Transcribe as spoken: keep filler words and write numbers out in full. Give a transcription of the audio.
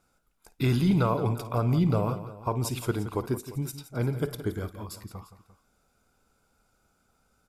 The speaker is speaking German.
Elina und Anina haben sich für den Gottesdienst einen Wettbewerb ausgedacht.